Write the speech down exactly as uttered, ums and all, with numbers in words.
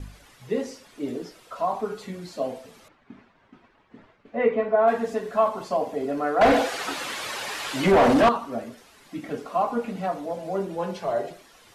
This is copper two sulfate. Hey, Chem guy, I just said copper sulfate, am I right? You are not right, because copper can have one, more than one charge.